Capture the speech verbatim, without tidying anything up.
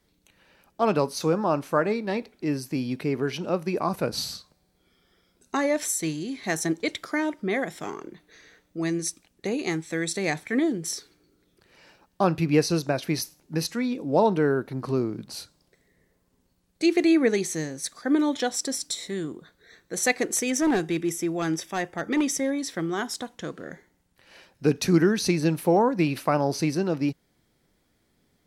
On Adult Swim on Friday night is the U K version of The Office. I F C has an It Crowd Marathon, Wednesday and Thursday afternoons. On PBS's Masterpiece Mystery, Wallander concludes. D V D releases Criminal Justice two, the second season of B B C One's five-part miniseries from last October. The Tudors Season four, the final season of the